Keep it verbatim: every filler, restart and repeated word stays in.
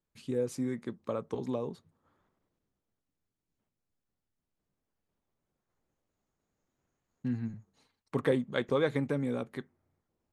energía así de que para todos lados. Ujú. Porque hay, hay todavía gente a mi edad que